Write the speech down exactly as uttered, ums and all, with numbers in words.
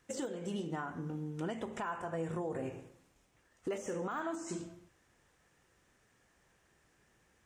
L'espressione divina non è toccata da errore, l'essere umano sì.